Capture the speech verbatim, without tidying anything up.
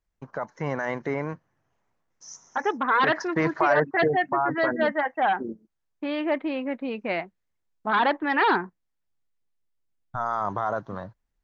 कब थी? नाइनटीन अच्छा, भारत में सिक्सटी पूछी, फाइव अच्छा के अच्छा अच्छा बाद अच्छा अच्छा बनी अच्छा अच्छा। थी। ठीक है ठीक है ठीक है। भारत में ना। हाँ, भारत में।